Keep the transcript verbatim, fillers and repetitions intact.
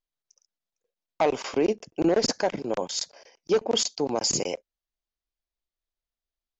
El fruit no és carnós i acostuma a ser